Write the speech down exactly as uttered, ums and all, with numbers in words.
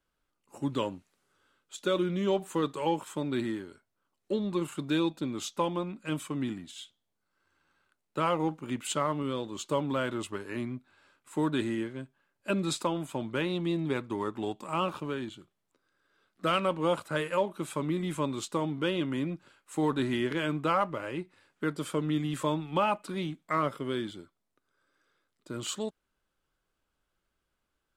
Goed dan, stel u nu op voor het oog van de Heere, onderverdeeld in de stammen en families. Daarop riep Samuel de stamleiders bijeen voor de Heere en de stam van Benjamin werd door het lot aangewezen. Daarna bracht hij elke familie van de stam Benjamin voor de Heere en daarbij werd de familie van Matri aangewezen. Ten slotte